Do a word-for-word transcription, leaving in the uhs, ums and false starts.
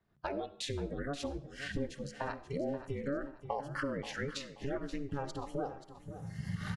I went to the rehearsal, which was at the old theater off Curry Street, and everything passed off well.